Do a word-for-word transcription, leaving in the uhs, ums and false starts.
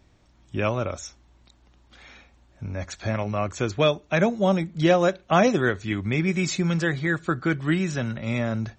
Yell at us. Next panel, Nog says, well, I don't want to yell at either of you. Maybe these humans are here for good reason, and